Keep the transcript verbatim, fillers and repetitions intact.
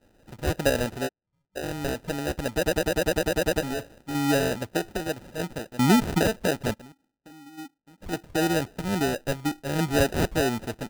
The first sentence